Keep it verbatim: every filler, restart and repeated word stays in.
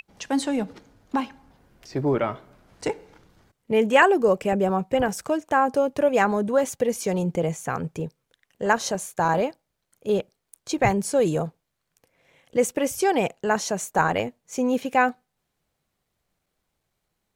Ci penso io. Vai. Sicura? Sì. Nel dialogo che abbiamo appena ascoltato troviamo due espressioni interessanti. Lascia stare e ci penso io. L'espressione lascia stare significa